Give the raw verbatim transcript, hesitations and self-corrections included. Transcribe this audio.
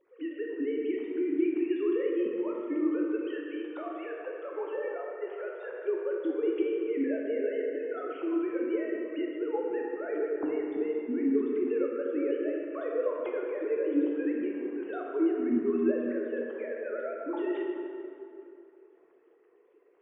इससे उन्हें गिफ्ट भी रिलीज हो जाएगी और फ्लोरल्स जल्दी काफी हद तक कम हो जाएगा। इसका स्टेप ऊपर दुबई के इमराती एलायंस ने काम शुरू भी कर दिया है, जिसमें वो अपने प्राइवेट प्लेन्स में विंडोज की जगह पर रियल टाइम फाइबर ऑप्टिकल कैमरे का यूज करेंगे। वैसे आपको ये विंडोज लेस कंसेप्ट कैसा लगा? मुझे